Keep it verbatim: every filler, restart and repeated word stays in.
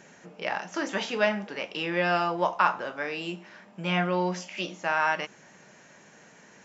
ya so especially went to that area walk up the very narrow streets ah then